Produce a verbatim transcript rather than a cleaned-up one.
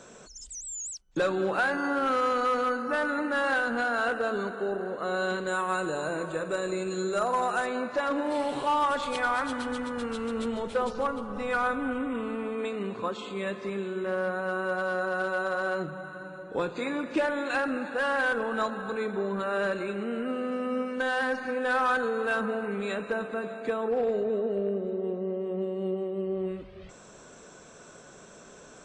لو أنزلنا هذا القرآن على جبل لرأيته خاشعا متصدعا من خشية الله وتلك الأمثال نضربها للناس لعلهم يتفكرون